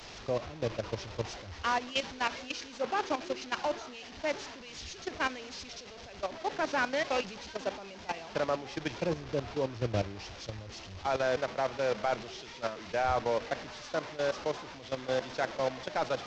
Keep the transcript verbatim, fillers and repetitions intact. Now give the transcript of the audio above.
Tylko Aneta Koszychowska. A jednak jeśli zobaczą coś naocznie i tekst, który jest przeczytany, jest jeszcze do tego pokazany, to i dzieci to zapamiętają. Trama musi być prezydent Łomży Mariusz Chrzanowski. Ale naprawdę bardzo szczytna idea, bo w taki przystępny sposób możemy dzieciakom przekazać